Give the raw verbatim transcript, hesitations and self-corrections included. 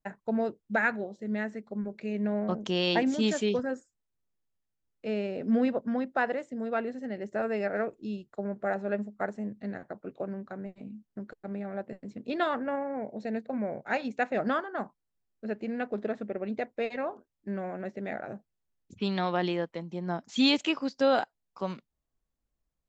como vago, se me hace como que no, Ok, hay sí, muchas sí. cosas eh, muy, muy padres y muy valiosas en el estado de Guerrero y como para solo enfocarse en, en Acapulco nunca me, nunca me llamó la atención. Y no, no, o sea, no es como, ay, está feo. No, no, no. O sea, tiene una cultura súper bonita, pero no, no es de mi agrado. Sí, no, válido, te entiendo. Sí, es que justo com-